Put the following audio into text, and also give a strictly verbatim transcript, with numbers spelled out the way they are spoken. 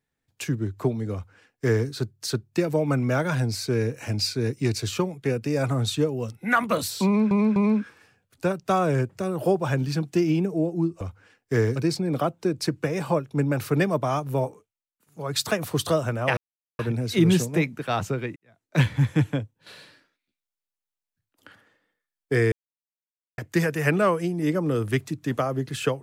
type komiker. Øh, så, så der, hvor man mærker hans, øh, hans øh, irritation, der, det er, når han siger ordet numbers. Mm-hmm. Der, der, der råber han ligesom det ene ord ud, og, øh, og det er sådan en ret øh, tilbageholdt, men man fornemmer bare, hvor, hvor ekstremt frustreret han er ja. over den her situation. Indestængt raseri. Ja. øh, det her, det handler jo egentlig ikke om noget vigtigt, det er bare virkelig sjovt.